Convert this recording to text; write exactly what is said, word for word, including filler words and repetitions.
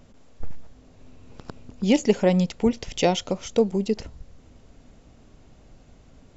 если хранить пульт в чашках что будет